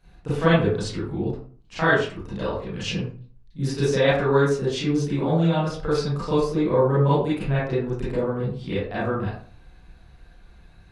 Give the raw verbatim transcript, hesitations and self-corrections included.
The friend of Mister Gould, charged with the delicate mission, used to say afterwards that she was the only honest person closely or remotely connected with the government he had ever met.